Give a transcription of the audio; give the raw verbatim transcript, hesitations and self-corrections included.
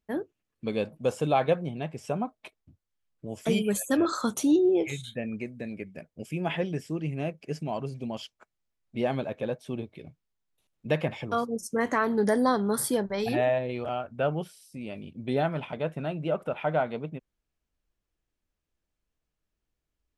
ها؟ بجد. بس اللي عجبني هناك السمك، وفي ايوه السمك خطير. جدا جدا جدا، وفي محل سوري هناك اسمه عروس دمشق، بيعمل اكلات سوري وكده. ده كان حلو اه الصراحة. سمعت عنه، ده اللي على الناصية باين. ايوه ده، بص يعني بيعمل حاجات هناك، دي اكتر حاجه عجبتني.